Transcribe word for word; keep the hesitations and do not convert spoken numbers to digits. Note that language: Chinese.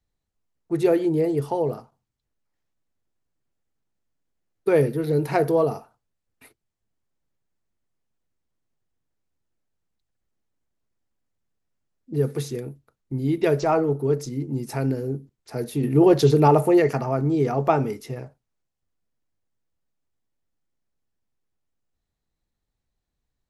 估计要一年以后了。对，就人太多了。也不行，你一定要加入国籍，你才能才去。如果只是拿了枫叶卡的话，你也要办美签。